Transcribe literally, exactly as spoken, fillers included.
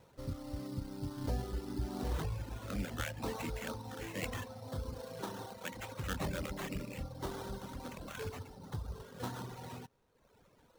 I'm not writing the details of her fate, like it's the first ever painting it, but alas.